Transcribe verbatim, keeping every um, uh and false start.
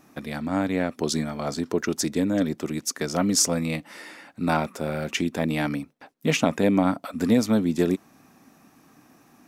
Rádia Mária pozýva vás vypočuť si denné liturgické zamyslenie nad čítaniami. Dnešná téma: dnes sme videli